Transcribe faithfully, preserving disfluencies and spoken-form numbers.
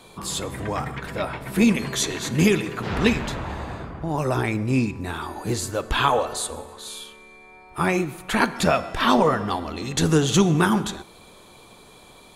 Lots of work. The Phoenix is nearly complete. All I need now is the power source. I've tracked a power anomaly to the Zoo Mountain.